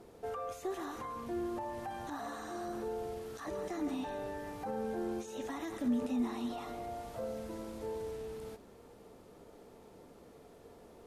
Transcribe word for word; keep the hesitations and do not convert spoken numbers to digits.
空、ああ、あったね。しばらく見てないや。